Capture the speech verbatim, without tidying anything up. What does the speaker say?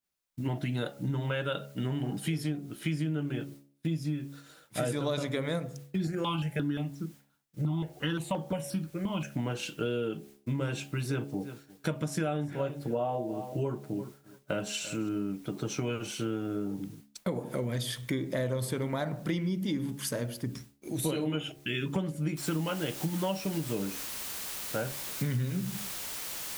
não tinha, não era, não, não fisio, fisionamento, fisio, fisiologicamente, ah, fisiologicamente não era só parecido connosco, mas, uh, mas por exemplo, capacidade intelectual, o corpo, as, uh, portanto, as suas. Uh, eu, eu acho que era um ser humano primitivo, percebes? Tipo, o Pô, seu... mas quando te digo ser humano é como nós somos hoje, certo? Uhum.